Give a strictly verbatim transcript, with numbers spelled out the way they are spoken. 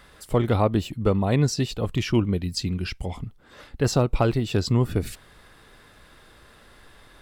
In dieser Folge habe ich über meine Sicht auf die Schulmedizin gesprochen. Deshalb halte ich es nur für